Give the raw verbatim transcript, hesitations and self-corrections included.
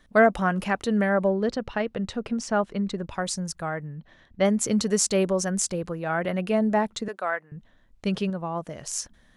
Whereupon Captain Marable lit a pipe and took himself into the parson's garden, thence into the stables and stable-yard, and again back to the garden, thinking of all this.